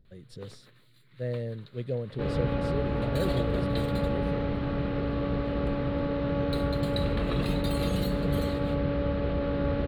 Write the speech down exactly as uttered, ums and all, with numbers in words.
isolates us, then we go into a certain city and their world is different.